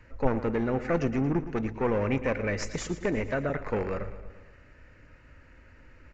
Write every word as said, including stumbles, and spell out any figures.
racconta del naufragio di un gruppo di coloni terrestri sul pianeta Darkover.